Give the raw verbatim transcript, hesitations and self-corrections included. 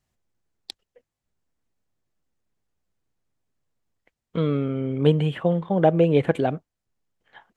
Ừm, mình thì không không đam mê nghệ thuật lắm.